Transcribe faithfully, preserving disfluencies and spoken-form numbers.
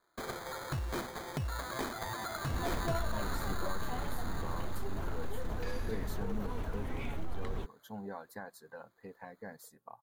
对生命和宇宙有重要价值的胚胎干细胞。